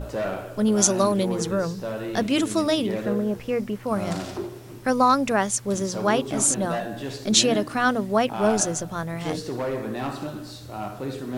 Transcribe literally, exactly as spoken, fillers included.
When he was alone in his room, a beautiful lady suddenly appeared before him. Her long dress was as white as snow, and she had a crown of white roses upon her head. Just a way of announcements, uh, please remember